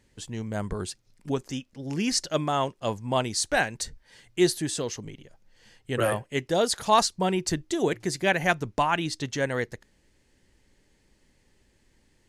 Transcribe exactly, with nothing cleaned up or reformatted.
new members with the least amount of money spent is through social media. You know, right. It does cost money to do it because you got to have the bodies to generate the